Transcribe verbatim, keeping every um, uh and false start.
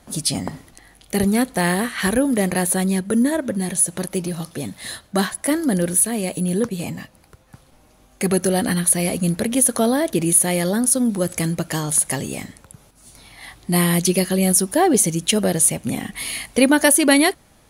Kitchen. Ternyata harum dan rasanya benar-benar seperti di Hokbien. Bahkan menurut saya ini lebih enak. Kebetulan anak saya ingin pergi sekolah, jadi saya langsung buatkan bekal sekalian. Nah, jika kalian suka bisa dicoba resepnya. Terima kasih banyak.